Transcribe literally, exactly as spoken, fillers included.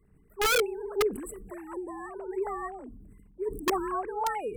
เฮ้ยมันอยู่เทศกาลนะรู้หรือยังหยุดยาวด้วย